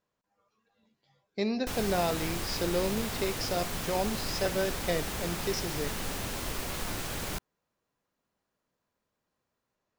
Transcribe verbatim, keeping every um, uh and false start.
In the finale, Salome takes up John's severed head and kisses it.